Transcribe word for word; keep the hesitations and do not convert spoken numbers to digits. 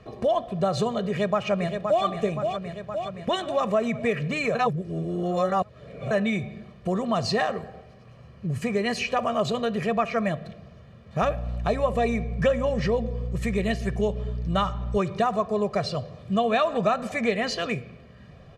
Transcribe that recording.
ponto da zona de rebaixamento. Ontem, quando o Avaí perdia o Guarani por um a zero, o Figueirense estava na zona de rebaixamento, sabe? Aí o Avaí ganhou o jogo, o Figueirense ficou na oitava colocação. Não é o lugar do Figueirense ali.